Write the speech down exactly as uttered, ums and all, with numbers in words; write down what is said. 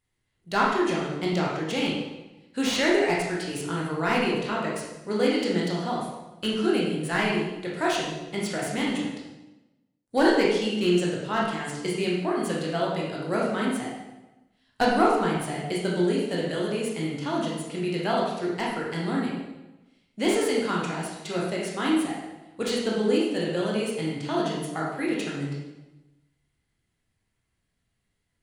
Doctor Joan and Doctor Jane, who share their expertise on a variety of topics related to mental health, including anxiety, depression, and stress management. One of the key themes of the podcast is the importance of developing a growth mindset. A growth mindset is the belief that abilities and intelligence can be developed through effort and learning. This is in contrast to a fixed mindset, which is the belief that abilities and intelligence are predetermined